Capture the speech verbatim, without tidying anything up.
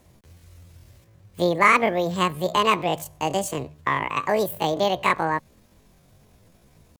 The library have the unabridged edition, or at least they did a couple of